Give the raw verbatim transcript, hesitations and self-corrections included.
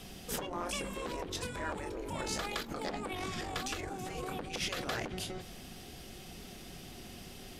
philosophy, and just bear with me for a second, okay? Do you think we should, like,